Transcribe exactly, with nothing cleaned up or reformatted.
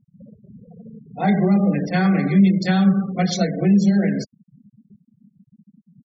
I grew up in a town, a Union town, much like Windsor, and